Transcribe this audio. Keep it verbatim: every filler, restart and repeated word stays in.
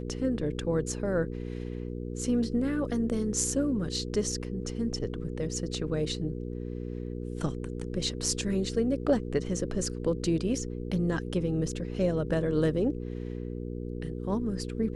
tender towards her, seemed now and then so much discontented with their situation, thought that the bishop strangely neglected his episcopal duties in not giving Mister Hale a better living, and almost